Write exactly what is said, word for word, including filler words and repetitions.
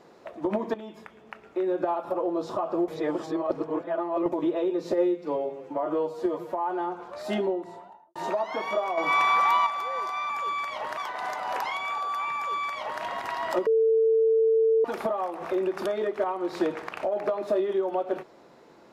We moeten niet inderdaad gaan onderschatten hoe ze hebben gestemd door Erdogan voor die ene zetel, waardoor Silvana Simons, zwarte vrouw, een zwarte vrouw in de Tweede Kamer zit. Ook dankzij jullie, omdat er